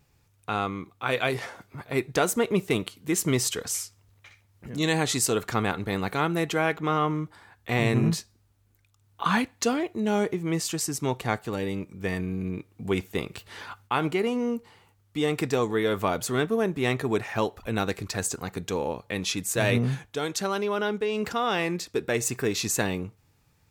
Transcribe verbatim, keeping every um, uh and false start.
um, I, I, it does make me think, this mistress, yeah. you know how she's sort of come out and been like, I'm their drag mum, and mm-hmm. I don't know if Mistress is more calculating than we think. I'm getting Bianca Del Rio vibes. Remember when Bianca would help another contestant like Adore, and she'd say, mm-hmm. don't tell anyone I'm being kind, but basically she's saying,